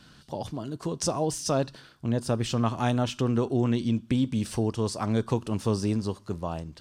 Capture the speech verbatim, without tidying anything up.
brauche mal eine kurze Auszeit. Und jetzt habe ich schon nach einer Stunde ohne ihn Babyfotos angeguckt und vor Sehnsucht geweint.